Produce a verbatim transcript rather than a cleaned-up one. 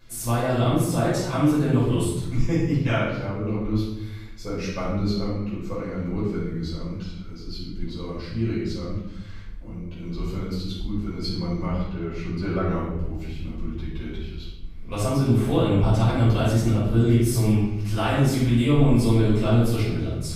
Zwei Jahre Amtszeit, haben Sie denn noch Lust? Ja, ich habe noch Lust. Es ist ein spannendes Amt und vor allem ein notwendiges Amt. Es ist übrigens auch ein schwieriges Amt. Und insofern ist es gut, wenn es jemand macht, der schon sehr lange beruflich in der Politik tätig ist. Was haben Sie denn vor? In ein paar Tagen am dreißigsten April geht es so ein kleines Jubiläum und so eine kleine Zwischenbilanz.